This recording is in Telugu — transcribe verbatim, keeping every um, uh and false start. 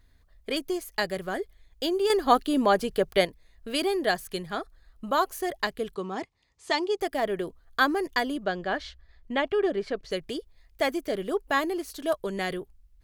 రితేశ్ అగర్వాల్, ఇండియన్ హాకీ మాజీ captain Viren Rasquinha, boxer Akhil Kumar, సంగీతకారుడు Aman Ali Bangash, నటుడు రిషబ్ శెట్టి తదితరులు ప్యానలిస్టుల్లో ఉన్నారు.